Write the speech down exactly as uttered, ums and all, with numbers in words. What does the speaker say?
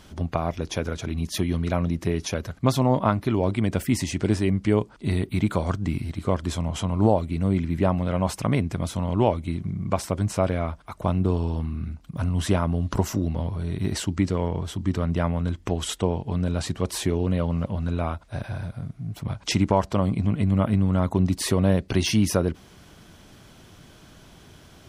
pomparle, eccetera, cioè all'inizio Io Milano di te, eccetera, ma sono anche luoghi metafisici, per esempio eh, i ricordi, i ricordi sono, sono luoghi, noi li viviamo nella nostra mente, ma sono luoghi, basta pensare a, a quando mh, annusiamo un profumo e, e subito, subito andiamo nel posto o nella situazione o, o nella, eh, insomma, ci riportano in, in, una, in una condizione precisa del